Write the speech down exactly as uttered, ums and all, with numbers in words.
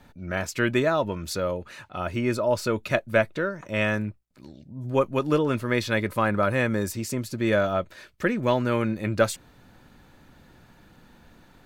mastered the album. So uh, he is also Ket Vector, and what what little information I could find about him is he seems to be a, a pretty well-known industrial